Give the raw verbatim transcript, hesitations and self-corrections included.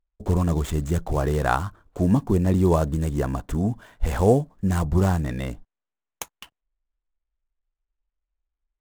gũkorwo na gũcenjia kwa rĩera kuma kwĩna riũa nginyagia matu, heho na mbura nene.